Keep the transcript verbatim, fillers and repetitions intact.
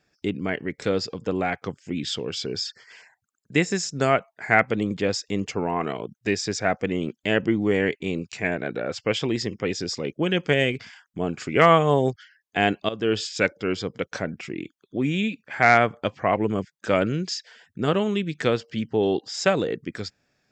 it might because of the lack of resources. This is not happening just in Toronto. This is happening everywhere in Canada, especially in places like Winnipeg, Montreal, and other sectors of the country. We have a problem of guns, not only because people sell it, because